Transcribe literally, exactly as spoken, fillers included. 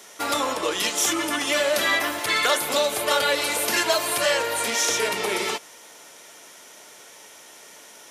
Ну, і чує, та знов стара істина в серці щемить.